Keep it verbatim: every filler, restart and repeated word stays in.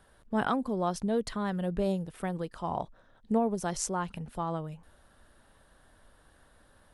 My uncle lost no time in obeying the friendly call, nor was I slack in following.